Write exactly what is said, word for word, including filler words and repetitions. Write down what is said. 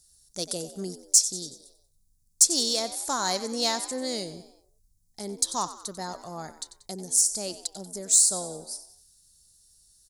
They gave me tea, tea at five in the afternoon, and talked about art and the state of their souls.